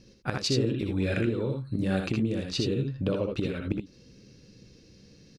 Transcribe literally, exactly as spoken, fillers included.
acel i wi aryo nyaka ki mia acel doko pyera abic.